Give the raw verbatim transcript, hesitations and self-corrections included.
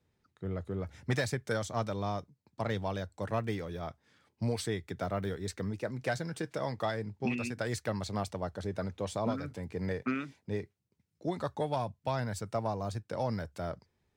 Kyllä, kyllä. Miten sitten, jos ajatellaan parivaljakko radio ja musiikki tai radioiskelmä, mikä, mikä se nyt sitten onkaan, ei puhuta mm. sitä iskelmäsanasta, vaikka siitä nyt tuossa aloitettiinkin, niin, mm. niin kuinka kova paine se tavallaan sitten on, että